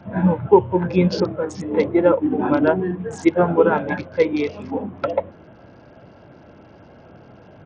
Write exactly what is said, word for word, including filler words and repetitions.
ni ubwoko bw'inzoka zitagira ubumara ziba muri Amerika y'Epfo